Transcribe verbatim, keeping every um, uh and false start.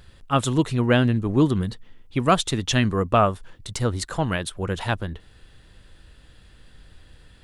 After looking around in bewilderment, he rushed to the chamber above to tell his comrades what had happened.